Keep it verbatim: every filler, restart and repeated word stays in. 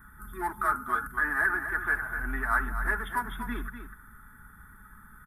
يرقد هذا الكفاءة اللي عين، هذا شغل شديد.